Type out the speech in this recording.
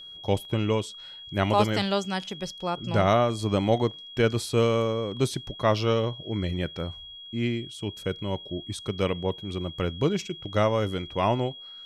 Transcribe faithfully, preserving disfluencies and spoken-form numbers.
костен лос. Няма костен да ме... лос значи безплатно. Да, за да могат те да, са, да си покажа уменията. И съответно, ако искат да работим за напред бъдеще, тогава евентуално